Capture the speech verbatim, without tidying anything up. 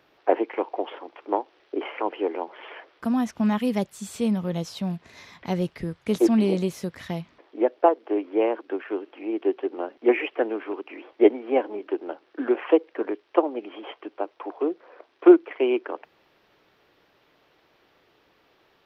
avec leur consentement et sans violence. Comment est-ce qu'on arrive à tisser une relation avec eux? Quels sont les, les secrets? Il n'y a pas de hier, d'aujourd'hui et de demain. Il y a juste un aujourd'hui. Il n'y a ni hier ni demain. Le fait que le temps n'existe pas pour eux peut créer, quand